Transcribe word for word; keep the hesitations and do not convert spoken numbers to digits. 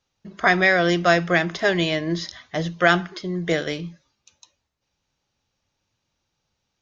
Primarily by Bramptonians as Brampton Billy.